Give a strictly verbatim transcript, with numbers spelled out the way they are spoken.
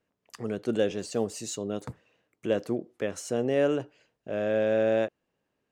On a toute la gestion aussi sur notre plateau personnel. Euh,